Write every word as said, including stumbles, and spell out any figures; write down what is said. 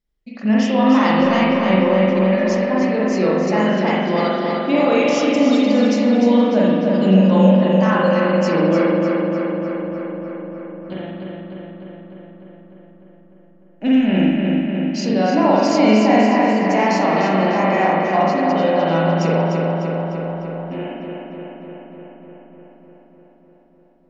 可能是我买的那一款有问题，可能是它这个酒加的太多了，因为我一吃进去就几乎很很浓很大的那个酒味儿。嗯嗯嗯，是的，那我试一下，下次加少量的，大概五毫升左右的芒果酒。嗯。